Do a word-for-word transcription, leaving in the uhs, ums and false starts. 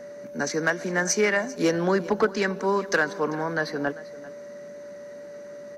Nacional Financiera y en muy poco tiempo transformó Nacional